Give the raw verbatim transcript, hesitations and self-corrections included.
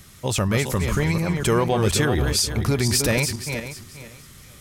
are made from premium, durable materials, including stain,